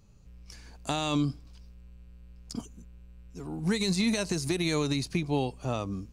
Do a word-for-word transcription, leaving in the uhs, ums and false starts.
Um, Riggins, you got this video of these people um,